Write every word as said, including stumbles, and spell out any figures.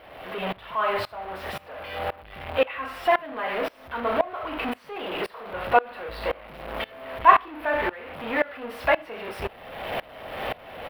the entire solar system. It has seven layers, and the one that we can see is called the photosphere. Back in February, the European Space Agency